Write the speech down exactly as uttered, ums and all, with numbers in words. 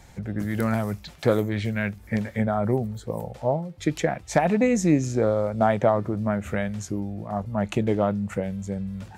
because we don't have a t television at, in, in our room, so all chit-chat. Saturdays is uh, night out with my friends who are my kindergarten friends, and